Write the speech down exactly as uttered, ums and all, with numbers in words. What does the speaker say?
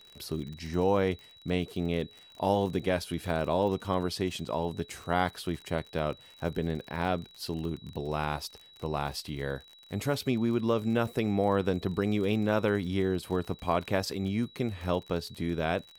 absolute joy making it. All of the guests we've had, all of the conversations, all of the tracks we've checked out have been an absolute blast the last year. And trust me, we would love nothing more than to bring you another year's worth of podcasts, and you can help us do that